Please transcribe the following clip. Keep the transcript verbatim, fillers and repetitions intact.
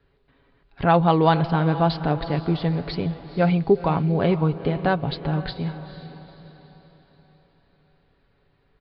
Rauhan luona saamme vastauksia kysymyksiin, joihin kukaan muu ei voi tietää vastauksia.